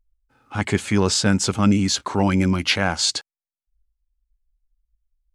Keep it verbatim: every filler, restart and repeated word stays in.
I could feel a sense of unease growing in my chest.